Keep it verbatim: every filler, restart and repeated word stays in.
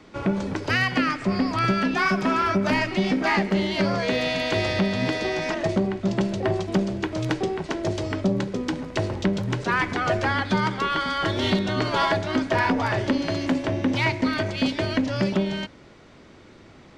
Màmá fún wọn lọ́mọ gbẹ̀mígbẹ̀mí òye. Sàkàndá lọ́mọ nínú ọdún táwa yìí.